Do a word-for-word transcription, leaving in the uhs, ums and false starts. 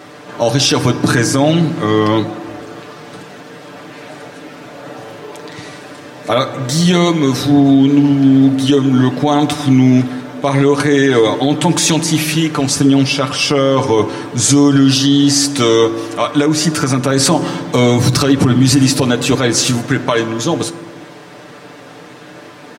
enrichir votre présent. Euh... Alors, Guillaume, vous nous, Guillaume Lecointre, vous nous parlerez euh, en tant que scientifique, enseignant-chercheur, euh, zoologiste. Euh, là aussi, très intéressant. Euh, vous travaillez pour le musée d'histoire naturelle. S'il vous plaît, parlez-nous-en, parce que